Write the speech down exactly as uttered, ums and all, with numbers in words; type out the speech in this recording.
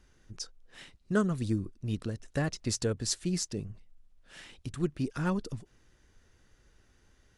None of you need let that disturb his feasting. It would be out of